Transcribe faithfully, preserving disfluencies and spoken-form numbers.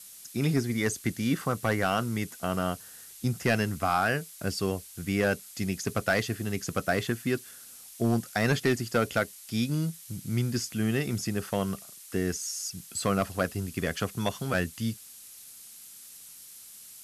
Ähnliches wie die S P D vor ein paar Jahren mit einer internen Wahl, also wer die nächste Parteichefin, der nächste Parteichef wird. Und einer stellt sich da klar gegen Mindestlöhne im Sinne von, das sollen einfach weiterhin die Gewerkschaften machen, weil die